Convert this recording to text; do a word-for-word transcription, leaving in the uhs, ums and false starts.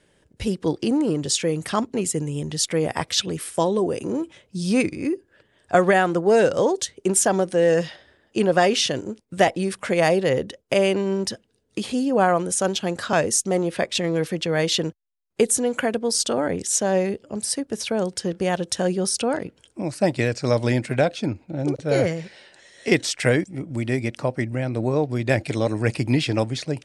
people in the industry and companies in the industry are actually following you around the world in some of the innovation that you've created. And here you are on the Sunshine Coast, manufacturing refrigeration. It's an incredible story. So I'm super thrilled to be able to tell your story. Well, thank you. That's a lovely introduction. And yeah. uh, it's true. We do get copied around the world. We don't get a lot of recognition, obviously.